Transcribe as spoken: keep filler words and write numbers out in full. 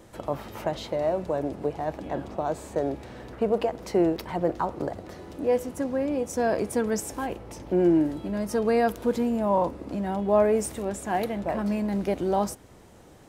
of fresh air when we have yeah. M plus, and people get to have an outlet. Yes, it's a way. It's a it's a respite. Mm. You know, it's a way of putting your you know worries to a side and right. come in and get lost.